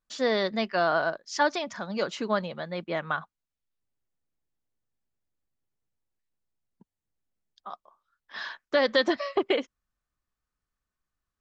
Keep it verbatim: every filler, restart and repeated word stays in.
是那个萧敬腾有去过你们那边吗？哦，对对对，